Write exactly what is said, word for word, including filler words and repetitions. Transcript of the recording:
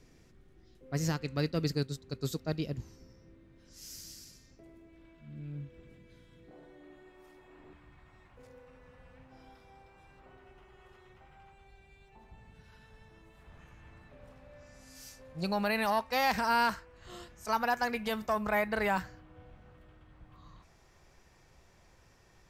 Pasti sakit banget itu habis ketusuk, ketusuk tadi. Aduh. Hmm. Anjing ngomongin ini. Oke, ah. Selamat datang di game Tomb Raider ya.